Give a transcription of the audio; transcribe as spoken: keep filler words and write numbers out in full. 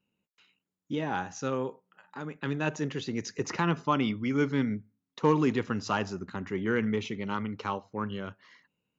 Yeah, so I mean I mean, that's interesting. It's it's kind of funny. We live in totally different sides of the country. You're in Michigan, I'm in California.